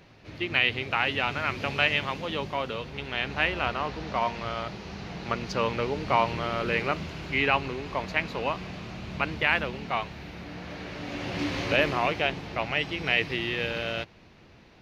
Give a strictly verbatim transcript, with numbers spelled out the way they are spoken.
Chiếc này hiện tại giờ nó nằm trong đây em không có vô coi được, nhưng mà em thấy là nó cũng còn mình sườn rồi cũng còn liền lắm, ghi đông rồi cũng còn sáng sủa, bánh trái rồi cũng còn. Để em hỏi coi còn mấy chiếc này thì